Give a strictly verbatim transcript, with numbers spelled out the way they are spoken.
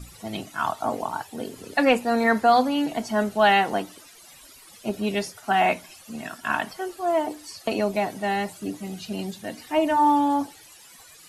thinning out a lot lately. Okay, so when you're building a template, like if you just click, you know, add template, you'll get this. You can change the title.